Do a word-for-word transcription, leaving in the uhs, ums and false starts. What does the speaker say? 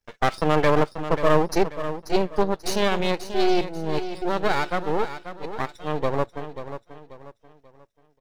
personal development করা উচিত, কিন্তু হচ্ছে আমি কিভাবে আগাবো পার্সোনাল ডেভেলপমেন্ট ডেভেলপমেন্ট ডেভেলপমেন্ট